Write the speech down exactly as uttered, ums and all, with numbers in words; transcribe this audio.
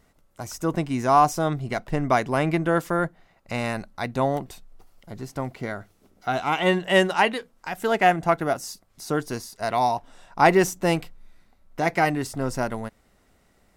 I still think he's awesome. He got pinned by Langendorfer, and I don't, I just don't care. I, I and and I, do, I feel like I haven't talked about Surtis at all. I just think that guy just knows how to win.